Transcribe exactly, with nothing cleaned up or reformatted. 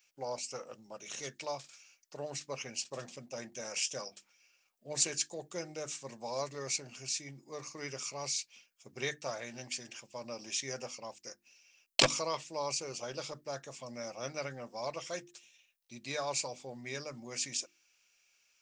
plaaste in Marigetla, Tromsburg en Springfontein te herstel. Ons het skokkende verwaarlosing gesien, oorgroeide gras, verbreekte heininge en gevandaliseerde grafte. Begrafplase is heilige plekke van herinnering en waardigheid. Die D A sal formele mosies